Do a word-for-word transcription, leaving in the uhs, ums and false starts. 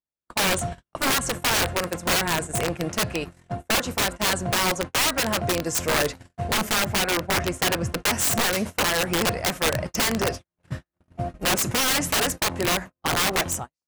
cause of a massive fire at one of its warehouses in Kentucky. forty-five thousand barrels of bourbon have been destroyed. One firefighter reportedly said it was the best-smelling fire he had ever attended. No surprise, that is popular on our website.